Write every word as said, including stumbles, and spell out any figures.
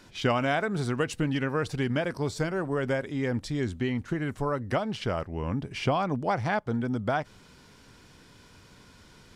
Sean Adams is at Richmond University Medical Center where that E M T is being treated for a gunshot wound. Sean, what happened in the back?